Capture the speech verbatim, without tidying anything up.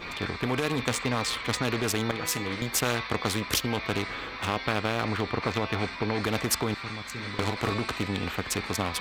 Ty moderní testy nás v současné době zajímají asi nejvíce, prokazují přímo tedy H P V a můžou prokazovat jeho plnou genetickou informaci nebo jeho produktivní infekci, to znamená